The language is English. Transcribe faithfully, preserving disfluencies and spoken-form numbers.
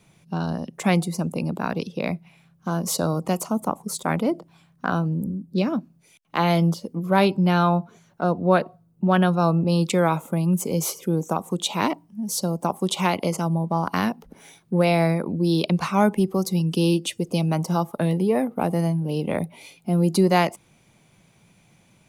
uh, try and do something about it here. Uh, so that's how Thoughtful started. Um, yeah. And right now, uh, what one of our major offerings is through Thoughtful Chat. So Thoughtful Chat is our mobile app where we empower people to engage with their mental health earlier rather than later. And we do that